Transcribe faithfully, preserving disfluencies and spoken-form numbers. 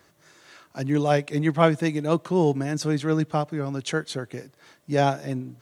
And you're like, and you're probably thinking, oh, cool, man. So he's really popular on the church circuit. Yeah, and